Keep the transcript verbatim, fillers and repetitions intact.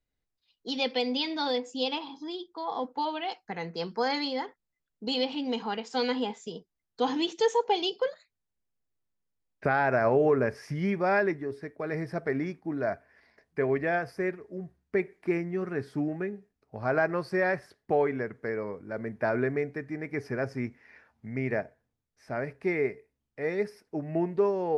Y dependiendo de si eres rico o pobre, pero en tiempo de vida, vives en mejores zonas y así. ¿Tú has visto esa película? Sara, hola, sí, vale, yo sé cuál es esa película. Te voy a hacer un pequeño resumen. Ojalá no sea spoiler, pero lamentablemente tiene que ser así. Mira, sabes que es un mundo